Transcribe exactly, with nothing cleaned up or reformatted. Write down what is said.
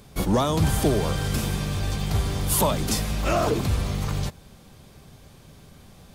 Round four. Fight.